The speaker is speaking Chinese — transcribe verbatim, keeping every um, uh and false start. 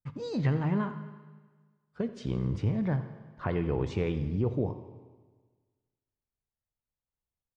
异人来了。可紧接着他又有些疑惑。